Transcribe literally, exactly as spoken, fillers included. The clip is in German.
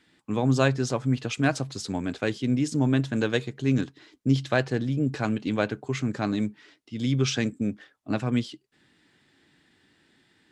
Und warum sage ich, das ist auch für mich der schmerzhafteste Moment? Weil ich in diesem Moment, wenn der Wecker klingelt, nicht weiter liegen kann, mit ihm weiter kuscheln kann, ihm die Liebe schenken und einfach mich